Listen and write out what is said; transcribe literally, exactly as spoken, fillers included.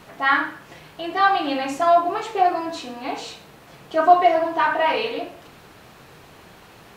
tá? Então, meninas, são algumas perguntinhas que eu vou perguntar pra ele.